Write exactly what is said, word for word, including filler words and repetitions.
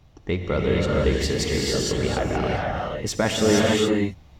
big brothers and big sisters of the Lehigh Valley, especially, especially